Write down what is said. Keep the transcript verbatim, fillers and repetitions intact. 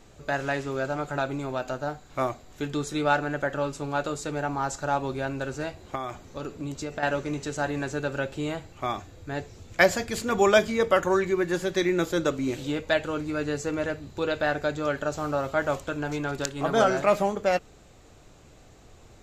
Paralyse हो गया था, मैं खड़ा भी नहीं हो पाता था। हाँ। फिर दूसरी बार मैंने पेट्रोल सूंघा तो उससे मेरा मांस खराब हो गया अंदर से। हाँ। और नीचे पैरों के नीचे सारी नसें दब रखी हैं। हाँ। मैं ऐसा किसने बोला कि ये पेट्रोल की वजह से तेरी नसें दबी हैं? ये पेट्रोल की वजह से मेरे पूरे पैर का जो अल्ट्रासाउंड हो रखा, डॉक्टर नवीन अहूजा जी ने बोला। अल्ट्रासाउंड पैर